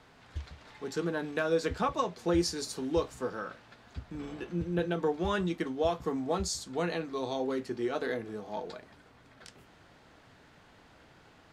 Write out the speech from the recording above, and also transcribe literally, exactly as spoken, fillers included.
Which limit, now there's a couple of places to look for her. N n number one, you can walk from one, one end of the hallway to the other end of the hallway.